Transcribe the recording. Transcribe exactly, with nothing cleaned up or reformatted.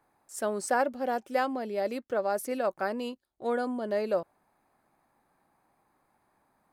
संवसारभरांतल्या मलयाली प्रवासी लोकांनी ओणम मनयलो.